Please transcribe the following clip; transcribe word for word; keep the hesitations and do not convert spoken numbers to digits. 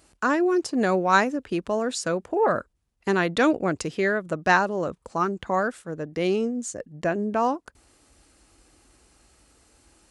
I want to know why the people are so poor, and I don't want to hear of the Battle of Clontarf or the Danes at Dundalk.